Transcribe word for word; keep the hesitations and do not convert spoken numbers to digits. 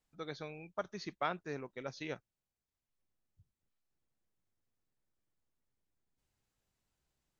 que son participantes de lo que él hacía.